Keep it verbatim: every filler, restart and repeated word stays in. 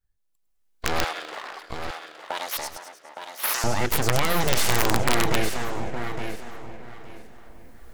So it's a reality show where they